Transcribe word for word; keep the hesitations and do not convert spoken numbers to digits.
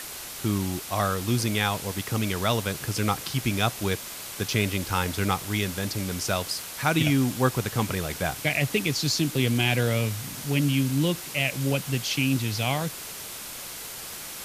who are losing out or becoming irrelevant because they're not keeping up with the changing times. They're not reinventing themselves. How do yeah. you work with a company like that? I think it's just simply a matter of when you look at what the changes are,